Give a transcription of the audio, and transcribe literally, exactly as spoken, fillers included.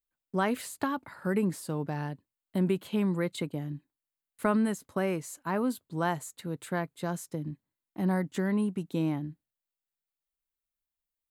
Life stopped hurting so bad and became rich again. From this place, I was blessed to attract Justin, and our journey began.